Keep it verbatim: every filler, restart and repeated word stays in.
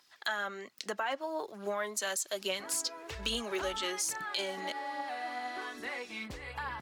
Um, the Bible warns us against being religious in